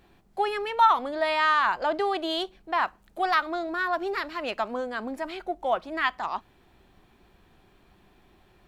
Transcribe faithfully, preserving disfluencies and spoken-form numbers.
กูยังไม่บอกมึงเลยอะแล้วดูดิแบบกูรักมึงมากแล้วพี่นัททำอย่างกับมึงอะมึงจะไม่ให้กูโกรธพี่นัทเหรอ